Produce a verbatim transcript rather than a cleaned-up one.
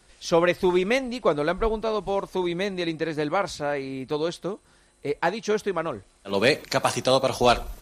Sobre Zubimendi, cuando le han preguntado por Zubimendi, el interés del Barça y todo esto, eh, ha dicho esto Imanol. Lo ve capacitado para jugar